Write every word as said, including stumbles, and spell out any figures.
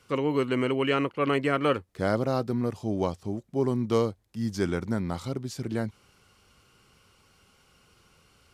Gylgy gözlemeli bolýanlyklaryny aýdýarlar. Käbir adamlar howa sowuk bolanda gijelerine nahar bisirilýän